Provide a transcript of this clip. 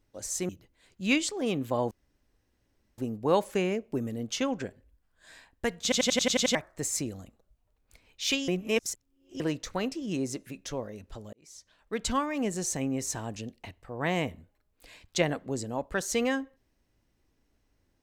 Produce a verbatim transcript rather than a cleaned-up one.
or S I M D, usually involving welfare, women and children. But Jane cracked the ceiling. She'd been there for nearly twenty years at Victoria Police, retiring as a senior sergeant at Prahran. Janet was an opera singer,